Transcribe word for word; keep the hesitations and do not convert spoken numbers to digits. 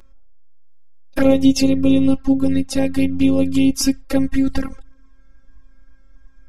Родители были напуганы тягой Билла Гейтса к компьютерам.